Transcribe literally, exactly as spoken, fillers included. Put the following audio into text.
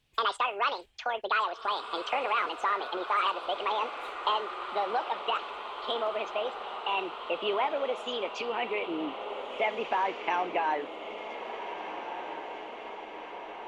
And I started running towards the guy I was playing, and he turned around and saw me, and he thought I had the stick in my hand, and the look of death came over his face. And if you ever would have seen a two hundred seventy-five pound guy